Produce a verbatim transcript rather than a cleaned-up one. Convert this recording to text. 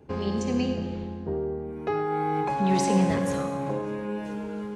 mean to me? And you were singing that song.